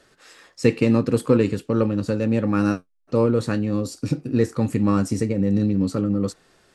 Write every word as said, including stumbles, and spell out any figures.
Sé que en otros colegios, por lo menos el de mi hermana, todos los años les confirmaban si seguían en el mismo salón o los...